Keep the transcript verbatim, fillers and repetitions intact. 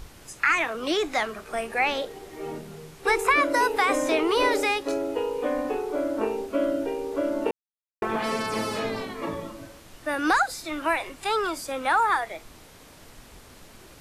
I don't need them to play great. Let's have the festive music. The most important thing is to know how to